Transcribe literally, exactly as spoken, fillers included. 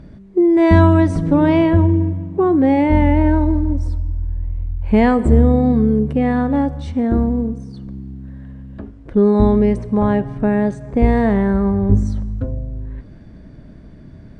Now spring romance hasn't got a chance. Promised my first dance.